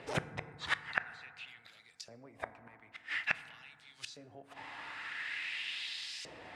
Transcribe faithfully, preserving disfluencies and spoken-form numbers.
I said to you when I get time, what are you thinking maybe? Five, you were saying hopefully.